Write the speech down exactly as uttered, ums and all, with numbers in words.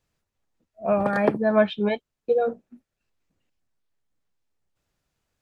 اه، عايزة مارشميلو كده.